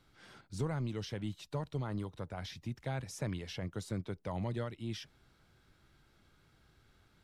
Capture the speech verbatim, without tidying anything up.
Zorán Milosevic tartományi oktatási titkár személyesen köszöntötte a magyar és